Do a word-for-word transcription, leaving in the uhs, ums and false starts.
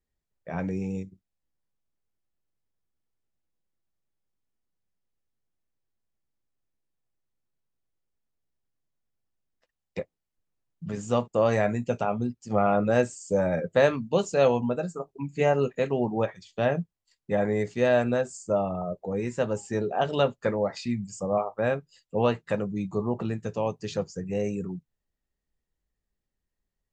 يعني. بالظبط اه، يعني انت اتعاملت مع ناس آه، فاهم. بص، هو المدارس الحكومية فيها الحلو والوحش، فاهم؟ يعني فيها ناس آه، كويسة، بس الأغلب كانوا وحشين بصراحة، فاهم؟ هو كانوا بيجروك اللي انت تقعد تشرب سجاير و...